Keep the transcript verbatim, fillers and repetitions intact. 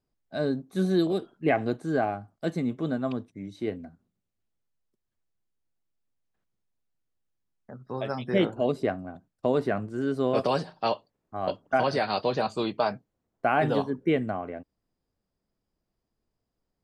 呃，就是我两个字啊，而且你不能那么局限呐、桌上对了，你可以投降啦，投降只是说我多想好，啊，我答投降好，多想输一半，答案就是是什么？电脑两